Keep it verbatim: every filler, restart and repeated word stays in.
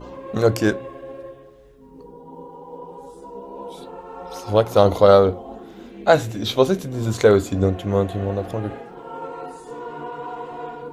Ok. C'est vrai que c'est incroyable. Ah, c'était- je pensais que c'était des esclaves aussi, donc tu m'en tu m'en apprends.